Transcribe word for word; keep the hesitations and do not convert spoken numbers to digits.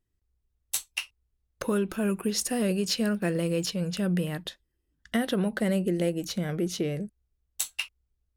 Pol Parokristayo gicito ka lega i ceng cabit, ento mukene gilego i ceng abicel.